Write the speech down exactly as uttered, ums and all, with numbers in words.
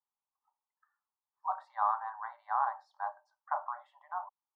Flexion and radionics methods of preparation do not